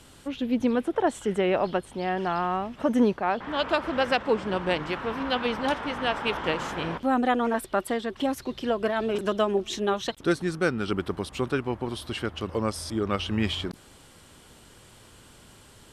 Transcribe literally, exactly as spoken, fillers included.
Już widzimy, co teraz się dzieje obecnie na chodnikach. No to chyba za późno będzie. Powinno być znacznie, znacznie wcześniej. Byłam rano na spacerze, piasku kilogramy do domu przynoszę. To jest niezbędne, żeby to posprzątać, bo po prostu to świadczy o nas i o naszym mieście.